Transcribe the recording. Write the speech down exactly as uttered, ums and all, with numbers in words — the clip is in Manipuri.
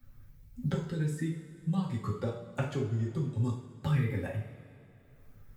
ꯗꯣꯛꯇꯔ ꯑꯁꯤ ꯃꯥꯒꯤ ꯈꯨꯠꯇ ꯑꯆꯧꯕ ꯌꯦꯇꯨꯝ ꯑꯃ ꯄꯥꯏꯔꯒ ꯂꯥꯛꯏ꯫